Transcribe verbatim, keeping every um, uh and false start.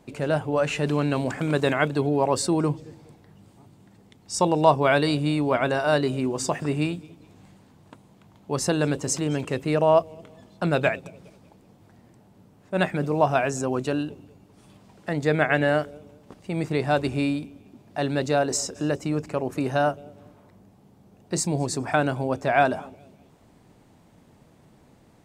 له وأشهد أن محمدا عبده ورسوله صلى الله عليه وعلى آله وصحبه وسلم تسليما كثيرا. أما بعد، فنحمد الله عز وجل أن جمعنا في مثل هذه المجالس التي يذكر فيها اسمه سبحانه وتعالى،